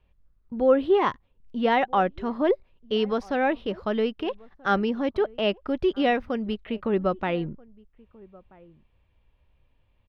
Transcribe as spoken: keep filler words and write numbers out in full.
বঢ়িয়া! ইয়াৰ অৰ্থ হ'ল এই বছৰৰ শেষলৈকে আমি হয়তো এক কোটি ইয়াৰফোন বিক্ৰী কৰিব পাৰিম।